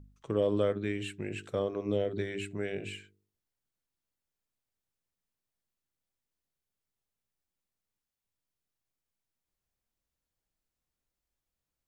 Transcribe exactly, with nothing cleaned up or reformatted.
Kurallar değişmiş, kanunlar değişmiş.